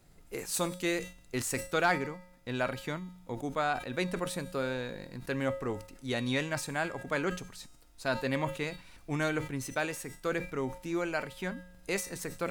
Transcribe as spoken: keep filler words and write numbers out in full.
eh, son que el sector agro en la región ocupa el veinte por ciento de, en términos productivos, y a nivel nacional ocupa el ocho por ciento. O sea, tenemos que uno de los principales sectores productivos en la región es el sector